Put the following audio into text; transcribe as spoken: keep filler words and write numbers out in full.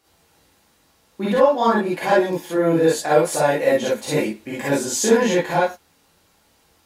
We don't want to be cutting through this outside edge of tape, because as soon as you cut